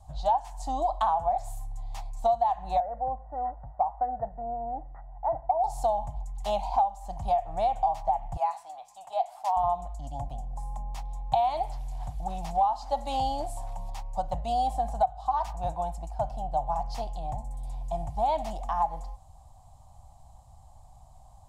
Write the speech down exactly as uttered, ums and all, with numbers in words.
just two hours so that we are able to soften the beans, and also it helps to get rid of that gassiness you get from eating beans. And we wash the beans, put the beans into the pot we're going to be cooking the waakye in, and then we added